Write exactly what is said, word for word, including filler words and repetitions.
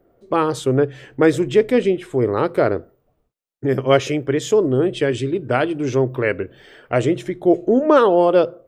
passo, né? Mas o dia que a gente foi lá, cara, eu achei impressionante a agilidade do João Kleber. A gente ficou uma hora